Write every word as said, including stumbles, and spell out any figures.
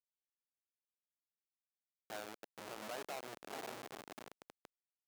كان بعيد عن